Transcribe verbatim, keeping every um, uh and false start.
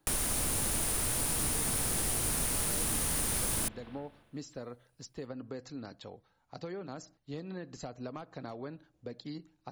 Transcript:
ደግሞ ሚስተር ስቲቨን ቤትል ናቸው። አቶ ዮናስ ይህንን እድሳት ለማከናወን በቂ